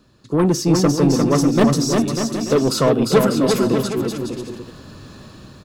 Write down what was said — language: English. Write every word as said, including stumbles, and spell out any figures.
going to see something that wasn't meant to see that will solve a different mystery.